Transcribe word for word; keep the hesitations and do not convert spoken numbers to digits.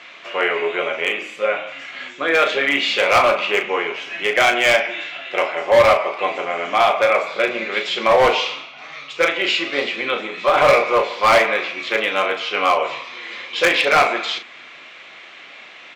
Twoje ulubione miejsce. No i oczywiście rano dzisiaj było już bieganie, trochę wora pod kątem M M A, a teraz trening wytrzymałości. czterdzieści pięć minut i bardzo fajne ćwiczenie na wytrzymałość. sześć razy trzy.